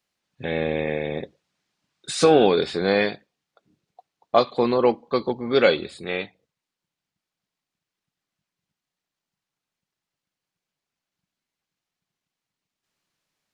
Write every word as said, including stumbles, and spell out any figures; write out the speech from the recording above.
えー、そうですね。あ、このろっカ国ぐらいですね。